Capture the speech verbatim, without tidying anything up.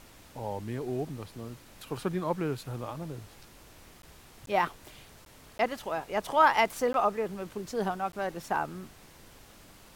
og mere åbent og sådan noget. Tror du så, at din oplevelse havde været anderledes? Ja. Ja, det tror jeg. Jeg tror, at selve oplevelsen med politiet har jo nok været det samme.